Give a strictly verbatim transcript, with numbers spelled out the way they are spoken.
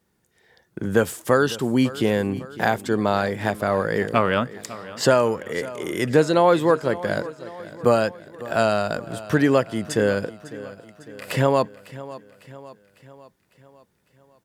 The first weekend after my half-hour air. Oh, really? So it, it doesn't always work like that, but uh, I was pretty lucky to come up